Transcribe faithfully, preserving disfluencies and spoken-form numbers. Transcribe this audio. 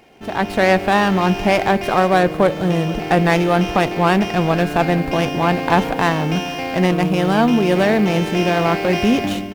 To X-Ray F M on K X R Y Portland at ninety-one point one and one oh seven point one F M. And in Nehalem, Wheeler, Manzanita, Rockaway Beach,